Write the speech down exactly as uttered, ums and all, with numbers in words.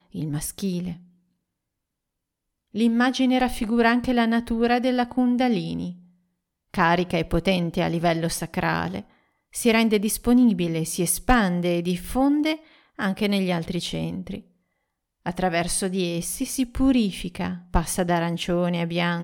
il maschile. L'immagine raffigura anche la natura della Kundalini. Carica e potente a livello sacrale, si rende disponibile, si espande e diffonde anche negli altri centri. Attraverso di essi si purifica, passa da arancione a bianco,